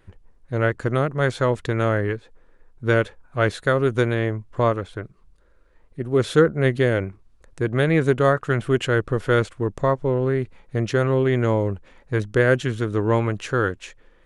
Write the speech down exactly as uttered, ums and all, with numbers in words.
and I could not myself deny it, that I scouted the name Protestant. It was certain again that many of the doctrines which I professed were popularly and generally known as badges of the Roman Church,